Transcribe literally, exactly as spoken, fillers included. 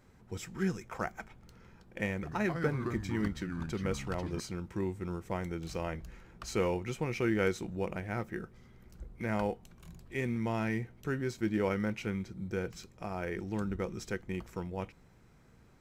was really crap. And I've been continuing to, to mess around with this and improve and refine the design. So just want to show you guys what I have here. Now, in my previous video I mentioned that I learned about this technique from watching